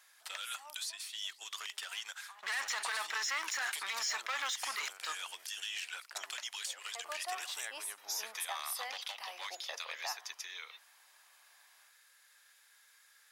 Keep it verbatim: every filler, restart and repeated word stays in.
de ses filles Audrey e Karine. Grazie a quella presenza vinse poi lo scudetto. Dirige la compagnie Brest-sur-Est depuis cette année. C'était important pour moi qui est arrivé cet été.